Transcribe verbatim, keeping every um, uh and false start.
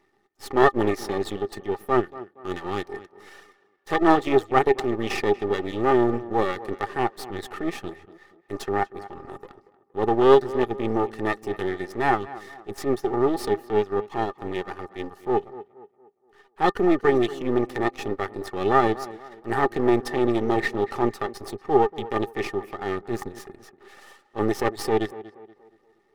Smart money says you looked at your phone. I know I did. Technology has radically reshaped the way we learn, work, and perhaps, most crucially, interact with one another. While the world has never been more connected than it is now, it seems that we're also further apart than we ever have been before. How can we bring the human connection back into our lives, and how can maintaining emotional contact and support be beneficial for our businesses? On this episode of